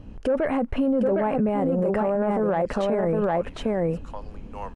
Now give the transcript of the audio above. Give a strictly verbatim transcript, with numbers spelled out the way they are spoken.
Gilbert had painted Gilbert the white matting the color of a ripe cherry.